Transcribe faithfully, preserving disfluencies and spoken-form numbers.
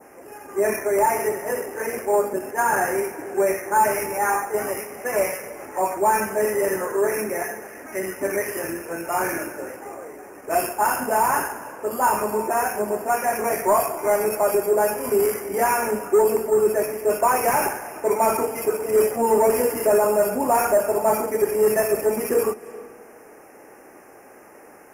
You created history for today. We're paying out in excess of one million ringgit in commissions and bonuses. Dan Anda telah memusnahkan rekod kerana pada bulan ini yang bonus-bonus yang kita bayar, termasuk kita punya full royalty dalam enam bulan dan termasuk kita punya net commission